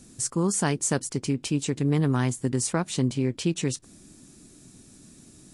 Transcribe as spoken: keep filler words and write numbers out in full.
School site substitute teacher to minimize the disruption to your teacher's